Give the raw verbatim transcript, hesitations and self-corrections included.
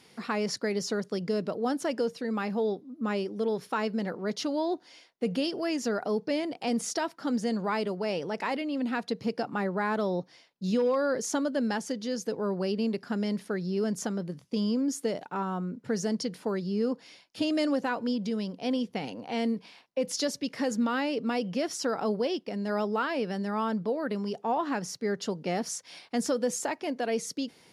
highest, greatest earthly good. But once I go through my whole, my little five minute ritual, the gateways are open and stuff comes in right away. Like I didn't even have to pick up my rattle. Your, some of the messages that were waiting to come in for you and some of the themes that um, presented for you came in without me doing anything. And it's just because my, my gifts are awake and they're alive and they're on board, and we all have spiritual gifts. And so the second that I speak